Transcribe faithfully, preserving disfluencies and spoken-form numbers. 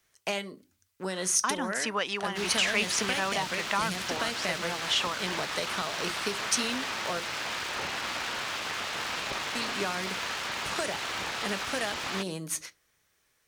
And when a store, I don't see what you want to be traipsing it out after dark for, said Marilla shortly. In what they call a fifteen or yard put-up. And a put-up means